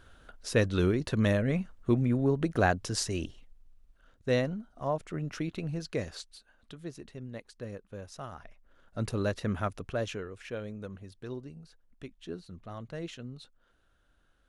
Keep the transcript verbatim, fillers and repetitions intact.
said Louis to Mary, whom you will be glad to see. Then, after entreating his guests to visit him next day at Versailles, and to let him have the pleasure of showing them his buildings, pictures, and plantations,